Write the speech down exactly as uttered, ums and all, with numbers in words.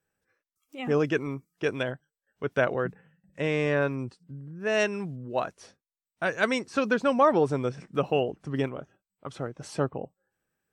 Yeah. Really getting getting there with that word. And then what? I, I mean, so there's no marbles in the the hole to begin with. I'm sorry, the circle.